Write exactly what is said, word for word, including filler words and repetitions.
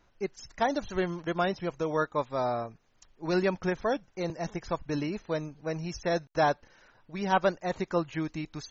It's kind of rem- reminds me of the work of uh, William Clifford in Ethics of Belief when, when he said that we have an ethical duty to